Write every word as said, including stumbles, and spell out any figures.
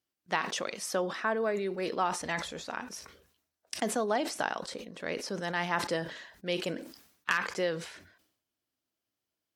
that choice. So how do I do weight loss and exercise? It's a lifestyle change, right? So then I have to make an active